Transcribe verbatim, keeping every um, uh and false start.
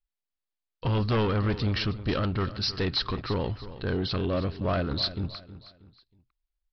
Although everything should be under the state's control, there is a lot of violence in